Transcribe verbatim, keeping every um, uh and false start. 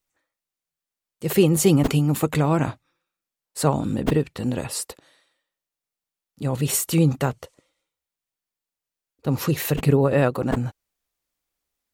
Det finns ingenting att förklara, sa hon med bruten röst. Jag visste ju inte att... De skiffergrå ögonen